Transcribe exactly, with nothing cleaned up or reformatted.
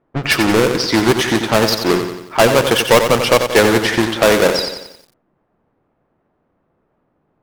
Grundschule ist die Richfield High School, Heimat der Sportmannschaft der Richfield Tigers.